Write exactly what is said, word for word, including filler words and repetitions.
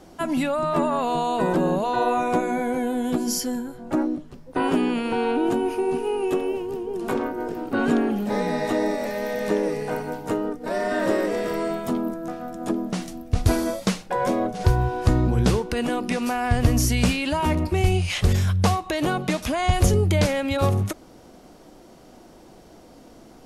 I'm yours. Open up your mind and see like me. Open up your plans and damn your